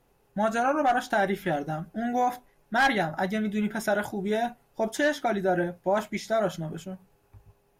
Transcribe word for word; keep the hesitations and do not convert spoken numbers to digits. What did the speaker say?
ماجرا رو براش تعریف کردم. اون گفت مریم اگه میدونی پسر خوبیه خب چه اشکالی داره، باهاش بیشتر آشنا بشو.